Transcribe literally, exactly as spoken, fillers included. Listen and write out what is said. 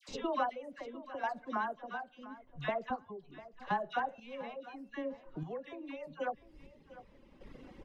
शुरू वाले संयुक्त राष्ट्र महासभा की बैठक होगी। खास बात ये है कि वोटिंग में